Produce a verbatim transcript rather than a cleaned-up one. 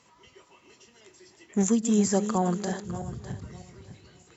выйди из аккаунта